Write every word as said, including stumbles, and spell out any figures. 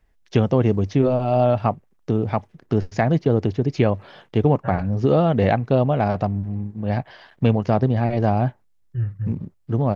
Trường tôi thì buổi trưa ờ, học từ học từ sáng tới chiều rồi từ trưa tới chiều, thì có một À, khoảng giữa để ăn cơm á là tầm mười hai mười một giờ tới mười hai giờ á. ừ, ừ. Ừ, đúng rồi.